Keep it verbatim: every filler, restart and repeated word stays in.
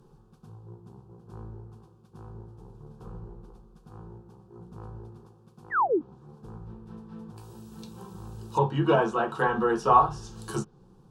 Hope you guys like cranberry sauce.